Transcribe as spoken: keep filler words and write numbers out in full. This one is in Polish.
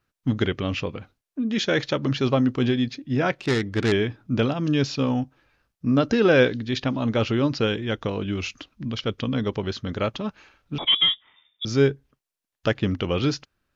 w gry planszowe. Dzisiaj chciałbym się z wami podzielić, jakie gry dla mnie są na tyle gdzieś tam angażujące jako już doświadczonego, powiedzmy, gracza, z takim towarzystwem